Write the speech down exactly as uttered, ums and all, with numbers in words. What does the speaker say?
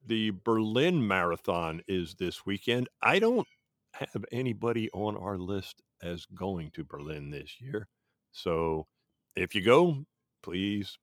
the Berlin Marathon is this weekend. I don't have anybody on our list as going to Berlin this year. So if you go, please